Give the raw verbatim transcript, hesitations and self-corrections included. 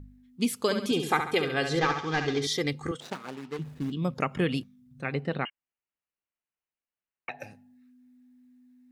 Visconti infatti aveva girato una delle scene cruciali del film proprio lì, tra le terrazze.